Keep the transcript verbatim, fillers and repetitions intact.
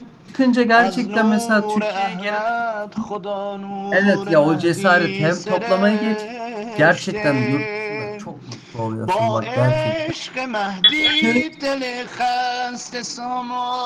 çıkınca از gerçekten mesela نور Türkiye'ye geri احد خدا evet نور ya o cesaret hem نفیس toplamayı geç gerçekten yurt dışında رشته çok mutlu oluyorsun با bak gerçekten. عشق مهدی دل خسته سامان